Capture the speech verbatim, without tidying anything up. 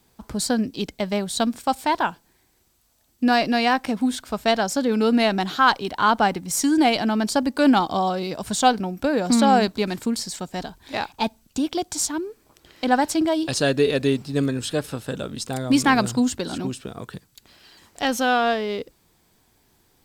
på sådan et erhverv som forfatter. Når, når jeg kan huske forfatter, så er det jo noget med, at man har et arbejde ved siden af, og når man så begynder at, at få solgt nogle bøger, mm. så bliver man fuldtidsforfatter. Ja. Er det ikke lidt det samme? Eller hvad tænker I? Altså er det, er det de der manuskriptforfattere, vi snakker om? Vi snakker om skuespillere nu. Skuespillere, okay. Altså, øh,